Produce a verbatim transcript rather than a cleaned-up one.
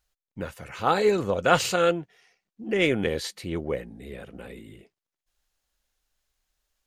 Nath yr haul ddod allan, neu wnes ti wenu arna i?